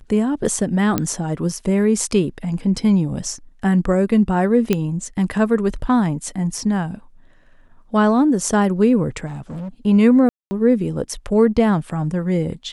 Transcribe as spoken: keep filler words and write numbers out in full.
The opposite mountainside was very steep and continuous, unbroken by ravines and covered with pines and snow. While on the side we were traveling, innumerable rivulets poured down from the ridge.